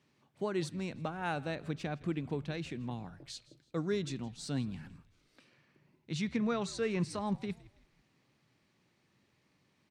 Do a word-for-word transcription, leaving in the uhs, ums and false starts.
What is meant by that which I put in quotation marks, original sin. As you can well see in Psalm fifty,